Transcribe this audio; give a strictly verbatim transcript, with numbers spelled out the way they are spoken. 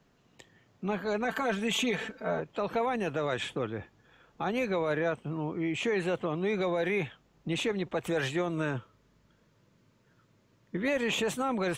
На, на каждый чих э, толкование давать, что ли? Они говорят, ну, еще и за то, ну и говори, ничем не подтвержденное. Верующие с нам, говорит,